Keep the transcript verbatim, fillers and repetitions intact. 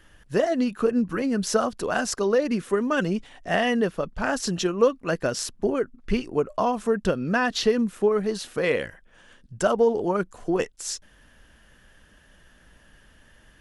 Then he couldn't bring himself to ask a lady for money, and if a passenger looked like a sport, Pete would offer to match him for his fare. Double or quits.